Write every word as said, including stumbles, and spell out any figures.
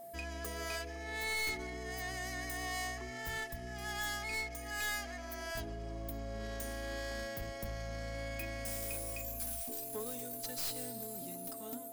我用这羡慕眼光